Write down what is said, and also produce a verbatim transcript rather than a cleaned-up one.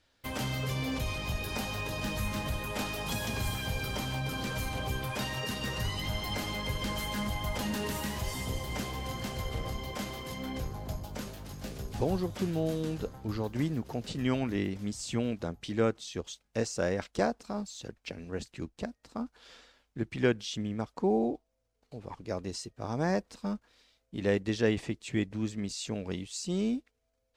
Bonjour tout le monde, aujourd'hui nous continuons les missions d'un pilote sur S A R quatre, Search and Rescue quatre. Le pilote Jimmy Marco, on va regarder ses paramètres. Il a déjà effectué douze missions réussies.